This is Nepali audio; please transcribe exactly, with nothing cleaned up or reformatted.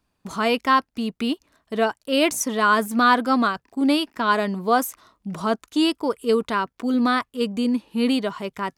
भएका पिपी र एड्स राजमार्गमा कुनै कारणवश भत्किएको एउटा पुलमा एक दिन हिँडिरहेका